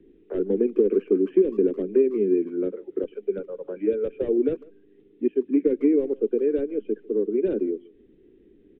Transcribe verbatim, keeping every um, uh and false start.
al momento de resolución de la pandemia y de la recuperación de la normalidad en las aulas, y eso implica que vamos a tener años extraordinarios.